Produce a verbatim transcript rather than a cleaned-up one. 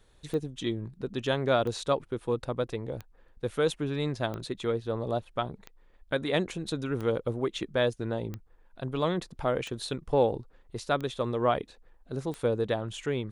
fifth of June that the jangada stopped before Tabatinga, the first Brazilian town situated on the left bank, at the entrance of the river of which it bears the name, and belonging to the parish of Saint Paul, established on the right, a little further downstream.